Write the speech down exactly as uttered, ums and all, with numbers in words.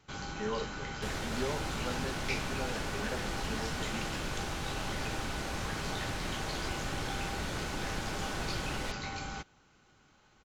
peor, porque yo realmente es una de las primeras canciones que vi.